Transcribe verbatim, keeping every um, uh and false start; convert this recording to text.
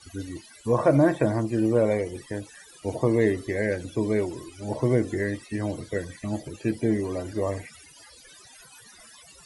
自己。我很难想象，就是未来有一天，我会为别人做为我，我会为别人牺牲我的个人生活，这对于我来说还是